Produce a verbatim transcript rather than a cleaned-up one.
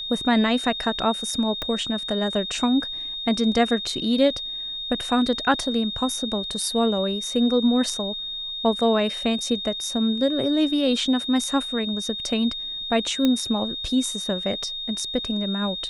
With my knife I cut off a small portion of the leather trunk and endeavored to eat it, but found it utterly impossible to swallow a single morsel, although I fancied that some little alleviation of my suffering was obtained by chewing small pieces of it and spitting them out.